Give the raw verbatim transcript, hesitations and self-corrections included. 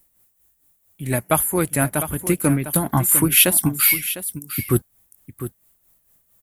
Il a parfois été interprété comme étant un fouet chasse-mouches.